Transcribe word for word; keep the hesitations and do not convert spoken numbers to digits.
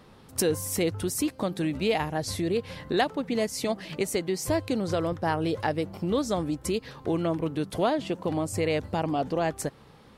C'est aussi contribuer à rassurer la population et c'est de ça que nous allons parler avec nos invités. Au nombre de trois, je commencerai par ma droite.